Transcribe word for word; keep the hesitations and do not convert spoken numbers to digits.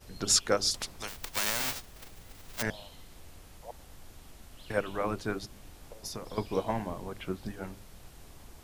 discussed their plan. We had relatives also Oklahoma, which was even